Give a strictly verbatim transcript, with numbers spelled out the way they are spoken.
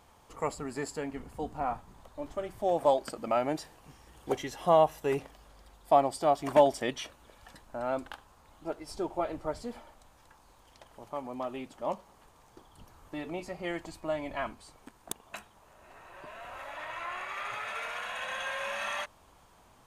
across the resistor and give it full power. On twenty-four volts at the moment, which is half the final starting voltage, um, but it's still quite impressive. I'll find where my lead's gone. The meter here is displaying in amps.